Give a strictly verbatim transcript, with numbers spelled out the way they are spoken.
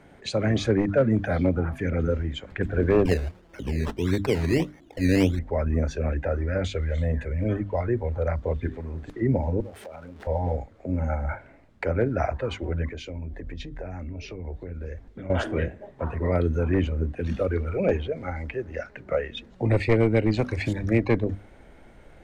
sarà inserita all'interno della Fiera del Riso, che prevede degli espositori, ognuno dei quali di nazionalità diverse ovviamente, ognuno dei quali porterà i propri prodotti, in modo da fare un po' una carrellata su quelle che sono tipicità, non solo quelle nostre, in particolare del riso del territorio veronese, ma anche di altri paesi. Una Fiera del Riso che finalmente